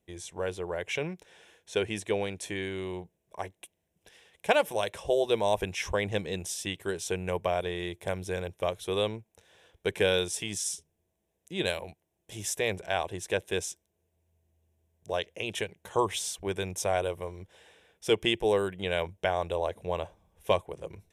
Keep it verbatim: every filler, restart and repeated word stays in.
his resurrection. So he's going to I kind of like hold him off and train him in secret so nobody comes in and fucks with him, because he's, you know, he stands out. He's got this like ancient curse within inside of him. So people are, you know, bound to like want to fuck with him.